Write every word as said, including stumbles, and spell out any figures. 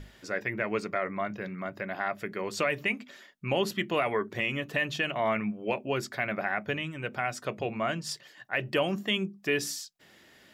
I think that was about a month and month and a half ago. So I think most people that were paying attention on what was kind of happening in the past couple months, I don't think this